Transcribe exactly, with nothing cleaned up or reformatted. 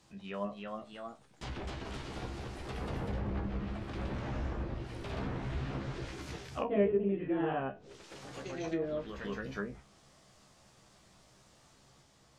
Heal, heal, heal. Okay, didn't need to do that. Tree.